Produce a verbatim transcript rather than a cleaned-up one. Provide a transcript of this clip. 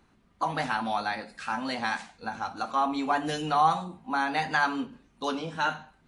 ต้องไปหาหมอหลายครั้งเลยฮะนะครับแล้วก็มีวันหนึ่งน้องมาแนะนำตัวนี้ครับ